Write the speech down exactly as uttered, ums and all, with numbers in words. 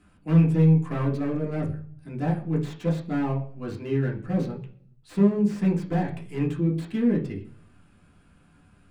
One thing crowds out another, and that which just now was near and present soon sinks back into obscurity.